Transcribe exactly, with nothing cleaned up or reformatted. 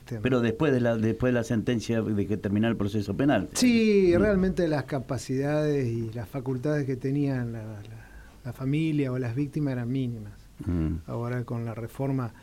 Pero después de la después de la sentencia de que terminó el proceso penal. Sí, realmente las capacidades y las facultades que tenían la, la, la familia o las víctimas eran mínimas. Mm. Ahora con la reforma